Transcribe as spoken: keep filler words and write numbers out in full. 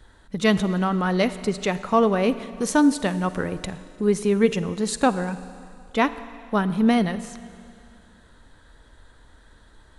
The gentleman on my left is Jack Holloway, the Sunstone operator, who is the original discoverer. Jack, Juan Jimenez.